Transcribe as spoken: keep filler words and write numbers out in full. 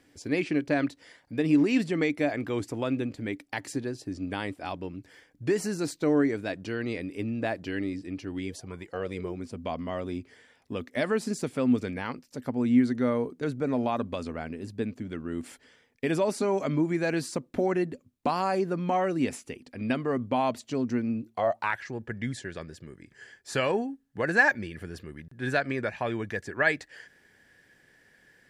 assassination attempt. And then he leaves Jamaica and goes to London to make Exodus, his ninth album. This is a story of that journey, and in that journey is interweaved some of the early moments of Bob Marley. Look, ever since the film was announced a couple of years ago, there's been a lot of buzz around it. It's been through the roof. It is also a movie that is supported by the Marley estate. A number of Bob's children are actual producers on this movie. So what does that mean for this movie? Does that mean that Hollywood gets it right?